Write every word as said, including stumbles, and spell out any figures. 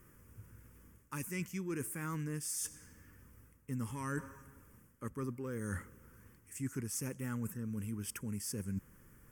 I think you would have found this in the heart of Brother Blair if you could have sat down with him when he was twenty-seven.